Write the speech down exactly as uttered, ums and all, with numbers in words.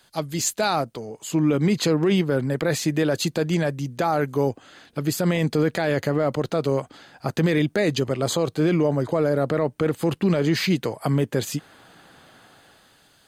avvistato sul Mitchell River nei pressi della cittadina di Dargo. L'avvistamento del kayak aveva portato a temere il peggio per la sorte dell'uomo, il quale era però per fortuna riuscito a mettersi